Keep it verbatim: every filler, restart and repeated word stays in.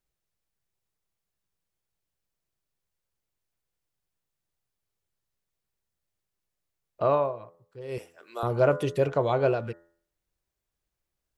آه، أوكي، ما جرّبتش تركب عَجَلة قبل